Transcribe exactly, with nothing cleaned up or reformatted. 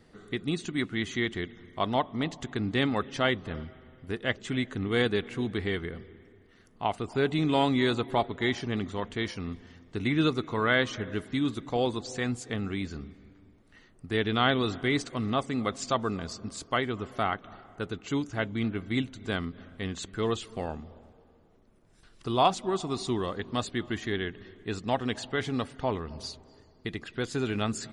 it needs to be appreciated, are not meant to condemn or chide them. They actually convey their true behavior. After thirteen long years of propagation and exhortation, the leaders of the Quraysh had refused the calls of sense and reason. Their denial was based on nothing but stubbornness, in spite of the fact that the truth had been revealed to them in its purest form. The last verse of the surah, it must be appreciated, is not an expression of tolerance. It expresses a renunciation